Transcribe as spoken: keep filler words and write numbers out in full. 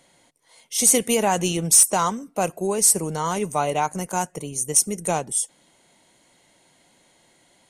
Šis ir pierādījums tam, par ko es runāju vairāk nekā trīsdesmit gadus.